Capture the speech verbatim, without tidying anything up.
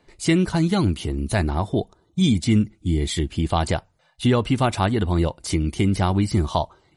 先看样品再拿货，一斤也是批发价。需要批发茶叶的朋友，请添加微信号